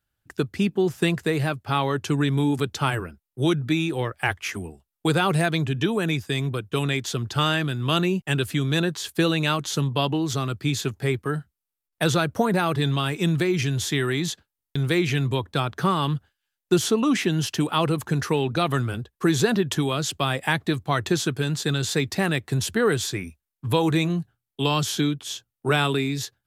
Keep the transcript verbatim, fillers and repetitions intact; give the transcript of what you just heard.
The people think they have power to remove a tyrant, would-be or actual, without having to do anything but donate some time and money and a few minutes filling out some bubbles on a piece of paper. As I point out in my Invasion series, invasion book dot com, the solutions to out-of-control government presented to us by active participants in a satanic conspiracy, voting, lawsuits, rallies,